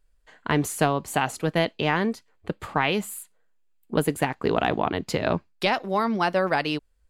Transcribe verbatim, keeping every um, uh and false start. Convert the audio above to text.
I'm so obsessed with it. And the price was exactly what I wanted to. Get warm weather ready.